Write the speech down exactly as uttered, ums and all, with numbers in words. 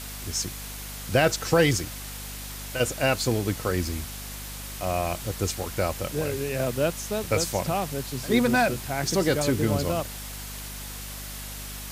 You see, that's crazy. That's absolutely crazy. Uh, that this worked out that yeah, way. Yeah, that's that, that's, that's tough. It's just even that. You still get two goons on.